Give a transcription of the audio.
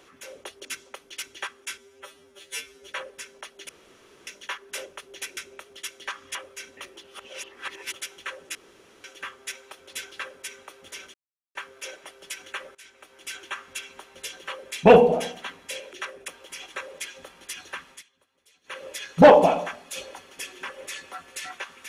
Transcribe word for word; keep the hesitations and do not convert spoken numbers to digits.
Volta! Volta!